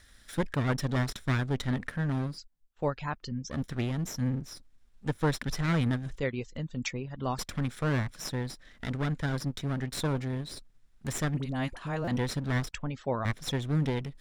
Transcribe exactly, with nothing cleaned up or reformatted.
Foot Guards had lost five lieutenant colonels, four captains, and three ensigns. The first Battalion of the thirtieth Infantry had lost twenty-four officers and one thousand two hundred soldiers. The seventy-ninth Highlanders had lost twenty-four officers wounded,